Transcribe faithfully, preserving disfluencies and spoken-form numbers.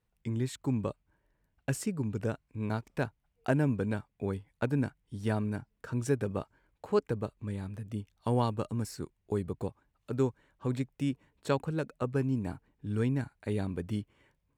ꯏꯪꯂꯤꯁꯀꯨꯝꯕ ꯑꯁꯤꯒꯨꯝꯕꯗ ꯉꯥꯛꯇ ꯑꯅꯝꯕꯅ ꯑꯣꯏ ꯑꯗꯨꯅ ꯌꯥꯝꯅ ꯈꯪꯖꯗꯕ ꯈꯣꯠꯇꯕ ꯃꯌꯥꯝꯗꯗꯤ ꯑꯋꯥꯕ ꯑꯃꯁꯨ ꯑꯣꯏꯕꯀꯣ ꯑꯗꯣ ꯍꯧꯖꯤꯛꯇꯤ ꯆꯥꯎꯈꯠꯂꯛꯑꯕꯅꯤꯅ ꯂꯣꯏꯅ ꯑꯌꯥꯝꯕꯗꯤ